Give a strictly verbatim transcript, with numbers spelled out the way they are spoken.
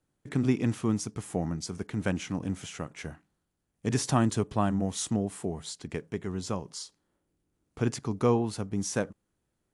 significantly influence the performance of the conventional infrastructure. It is time to apply more small force to get bigger results. Political goals have been set